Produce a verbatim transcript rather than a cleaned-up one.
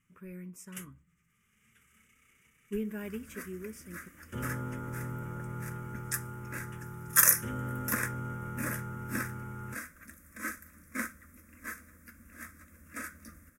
prayer and song. We invite each of you listening to